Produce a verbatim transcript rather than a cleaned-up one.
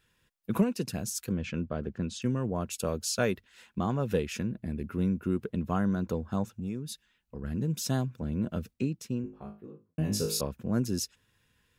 According to tests commissioned by the consumer watchdog site Mamavation and the Green Group Environmental Health News, a random sampling of eighteen popular brands of soft lenses